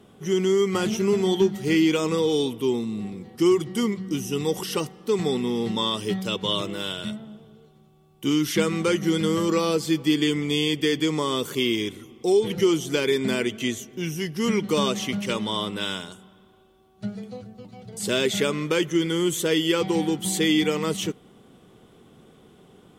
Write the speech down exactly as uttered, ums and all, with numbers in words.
Günü məcnun olub heyranı oldum, gördüm üzün oxşatdım onu mahitəbanə. Düşənbə günü razi dilimni dedim axir, ol gözləri nərgiz, üzü gül qaşı kəmanə. Çərşənbə günü səyyad olub seyrana çıx.